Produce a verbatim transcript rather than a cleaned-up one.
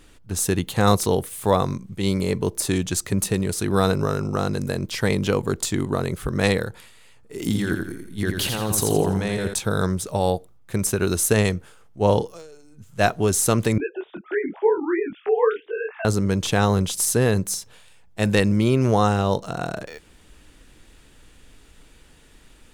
the city council from being able to just continuously run and run and run and then change over to running for mayor. Your your, your council or mayor terms all consider the same. Well, uh, that was something that the Supreme Court reinforced, that it hasn't been challenged since. And then meanwhile, uh,